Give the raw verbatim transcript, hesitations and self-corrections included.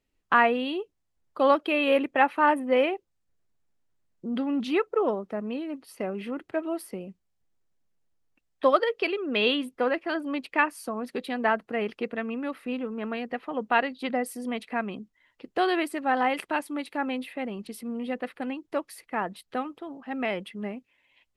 Aí coloquei ele para fazer de um dia pro outro, amiga do céu, juro pra você. Todo aquele mês, todas aquelas medicações que eu tinha dado pra ele, que pra mim, meu filho, minha mãe até falou, para de dar esses medicamentos. Que toda vez que você vai lá, eles passam um medicamento diferente. Esse menino já tá ficando intoxicado de tanto remédio, né?